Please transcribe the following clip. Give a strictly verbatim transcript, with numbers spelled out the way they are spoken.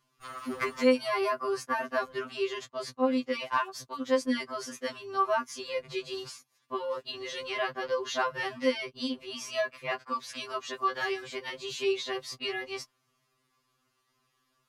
Gdy jako startup drugiej Rzeczpospolitej, a współczesny ekosystem innowacji jak dziedzictwo inżyniera Tadeusza Bendy i wizja Kwiatkowskiego przekładają się na dzisiejsze wspieranie